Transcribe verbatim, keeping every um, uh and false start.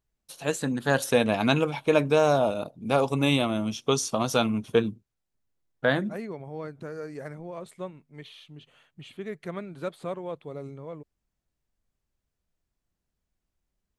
بس تحس ان فيها رساله. يعني انا اللي بحكي لك ده ده اغنيه مش قصه مثلا من فيلم. فاهم؟ ايوه، ما هو انت يعني هو اصلا مش مش مش فكره كمان زاب ثروت ولا اللي هو